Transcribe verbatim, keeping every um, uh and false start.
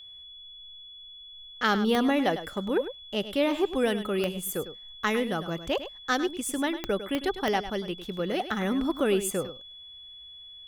আমি আমাৰ লক্ষ্যবোৰ একেৰাহে পূৰণ কৰি আহিছো আৰু লগতে আমি কিছুমান প্ৰকৃত ফলাফল দেখিবলৈ আৰম্ভ কৰিছো।